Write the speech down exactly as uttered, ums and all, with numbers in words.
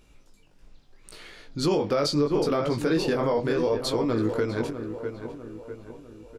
So, da ist unser Porzellanturm fertig. Hier haben wir auch mehrere Optionen. Also wir können